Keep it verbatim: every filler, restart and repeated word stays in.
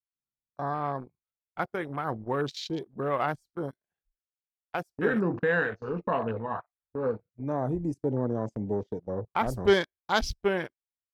Um, I think my worst shit, bro. I spent. I spent. You're a new parent, so it's probably a lot. Sure. No, he be spending money on some bullshit though. I, I spent. I spent